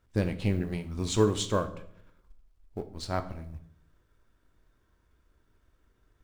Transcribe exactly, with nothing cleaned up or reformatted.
Then it came to me with a sort of start what was happening.